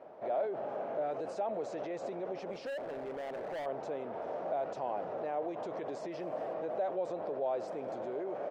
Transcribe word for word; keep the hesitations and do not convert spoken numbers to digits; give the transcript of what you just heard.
ago uh, that some were suggesting that we should be shortening the amount of quarantine uh, time. Now, we took a decision that that wasn't the wise thing to do.